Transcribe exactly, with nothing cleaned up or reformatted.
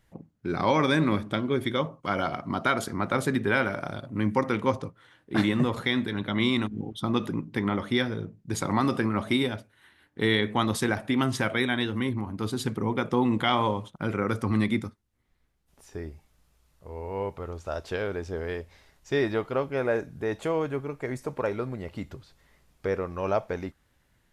La orden no están codificados para matarse, matarse literal, a- no importa el costo, hiriendo gente en el camino, usando te- tecnologías, desarmando tecnologías. Eh, cuando se lastiman se arreglan ellos mismos, entonces se provoca todo un caos alrededor de estos muñequitos. Sí. Oh, pero está chévere, se ve. Sí, yo creo que, la- de hecho, yo creo que he visto por ahí los muñequitos, pero no la película.